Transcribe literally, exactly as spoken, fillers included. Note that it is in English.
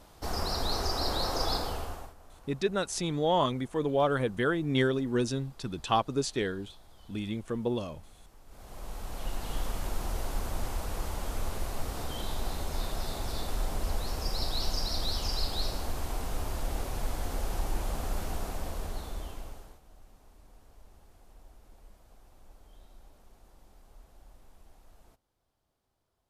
It did not seem long before the water had very nearly risen to the top of the stairs leading from below.